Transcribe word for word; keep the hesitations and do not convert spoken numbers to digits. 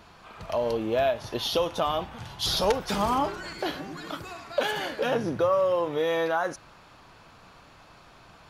Oh yes, it's showtime. Showtime? Let's go, man. I